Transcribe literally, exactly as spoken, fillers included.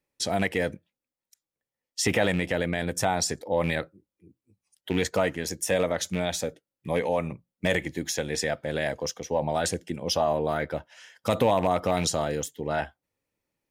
ainakin sikäli mikäli meillä ne chanssit on ja tulisi kaikille sitten selväksi myös, että noi on merkityksellisiä pelejä, koska suomalaisetkin osaa olla aika katoavaa kansaa, jos tulee